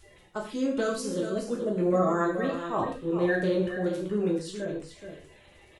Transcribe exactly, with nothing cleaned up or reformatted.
A few doses of liquid manure are a great help when they are getting towards blooming strings.